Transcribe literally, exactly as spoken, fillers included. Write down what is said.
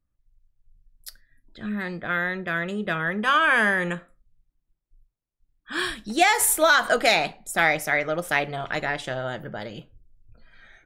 Darn, darn, darny, darn, darn. Yes, sloth. Okay. Sorry, sorry. Little side note. I gotta show everybody.